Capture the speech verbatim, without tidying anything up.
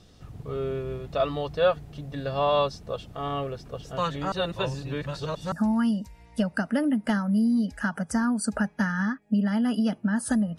تاع الموتور كيدير لها ستطاش واحد ولا ستطاش واحد تنفذ دوك ห้อยเกี่ยวกับเรื่องดังกล่าวนี้ข้าพเจ้าสุภัตตามีรายละเอียดมาเสนอ